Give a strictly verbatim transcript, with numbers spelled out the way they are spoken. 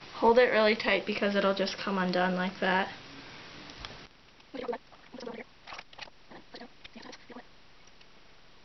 Hold it really tight because it'll just come undone like that.